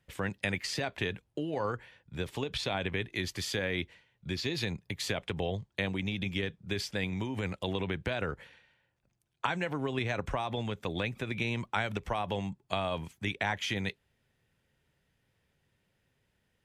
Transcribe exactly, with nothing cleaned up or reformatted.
different and accepted, or the flip side of it is to say this isn't acceptable and we need to get this thing moving a little bit better. I've never really had a problem with the length of the game. I have the problem of the action